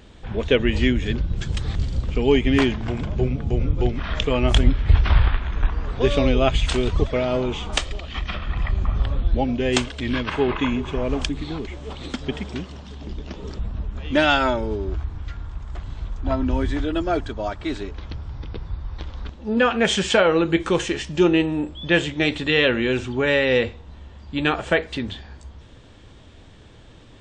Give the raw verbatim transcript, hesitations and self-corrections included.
whatever he's using. So all you can hear is boom, boom, boom, boom. So and I think this only lasts for a couple of hours, one day in every fourteen, so I don't think it does, particularly. No, no noisier than a motorbike, is it? Not necessarily, because it's done in designated areas where you're not affected.